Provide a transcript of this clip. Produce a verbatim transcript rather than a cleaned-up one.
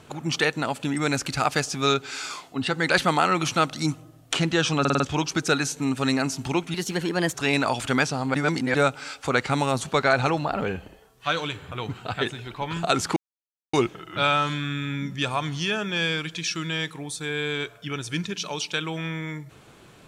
guten Städten auf dem Ibanez Guitar Festival. Und ich habe mir gleich mal Manuel geschnappt, ihn kennt ja schon als Produktspezialisten von den ganzen Produktvideos, die wir für Ibanez drehen. Auch auf der Messe haben wir ihn wieder vor der Kamera. Super geil. Hallo Manuel. Hi Olli, hallo. Hi. Herzlich willkommen. Alles cool. Cool. Ähm, wir haben hier eine richtig schöne große Ibanez Vintage Ausstellung.